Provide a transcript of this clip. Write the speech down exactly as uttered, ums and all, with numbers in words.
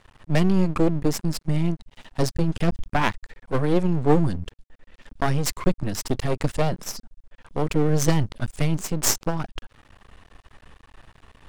Many a good businessman has been kept back, or even ruined, by his quickness to take offence, or to resent a fancied slight.